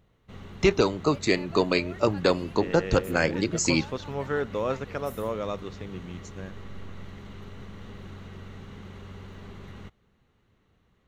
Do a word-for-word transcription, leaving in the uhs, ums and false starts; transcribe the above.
Tiếp tục câu chuyện của mình, ông Đồng cũng đã thuật lại những gì. Como se fosse uma overdose daquela droga lá do Sem Limites, né?